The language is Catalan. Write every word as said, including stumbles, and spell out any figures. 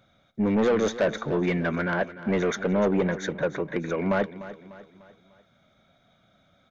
Només els estats que ho havien demanat, més els que no havien acceptat el text al maig,